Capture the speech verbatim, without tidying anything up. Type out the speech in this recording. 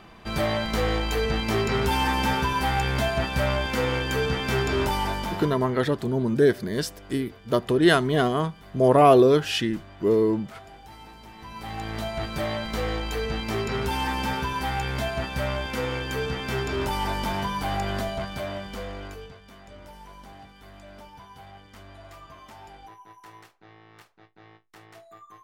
Când am angajat un om în DevNest, e datoria mea morală și uh,